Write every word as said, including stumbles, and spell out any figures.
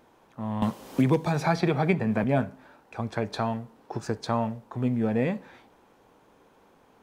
어, 위법한 사실이 확인된다면 경찰청, 국세청, 금융위원회